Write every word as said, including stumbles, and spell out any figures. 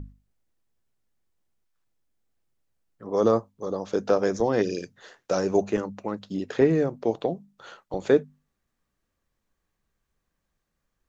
Voilà, voilà, en fait, tu as raison et tu as évoqué un point qui est très important. En fait,